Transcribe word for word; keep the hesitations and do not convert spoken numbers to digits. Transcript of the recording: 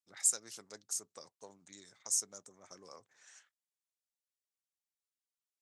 حسابي في البنك ست أرقام دي حاسس إنها هتبقى حلوة أوي.